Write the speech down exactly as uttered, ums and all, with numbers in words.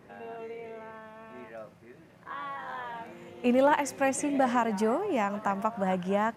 Inilah ekspresi Mbah Harjo yang tampak bahagia